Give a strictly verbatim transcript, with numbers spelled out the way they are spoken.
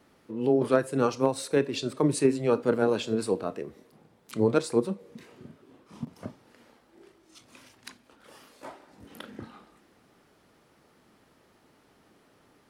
Lūdzu, aicināšu balsu skaitīšanas komisiju ziņot par vēlēšanu rezultātiem. Gundars, lūdzu.